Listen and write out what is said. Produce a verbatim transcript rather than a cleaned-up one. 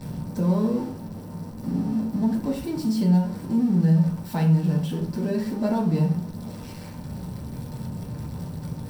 to mogę poświęcić się na inne fajne rzeczy, które chyba robię.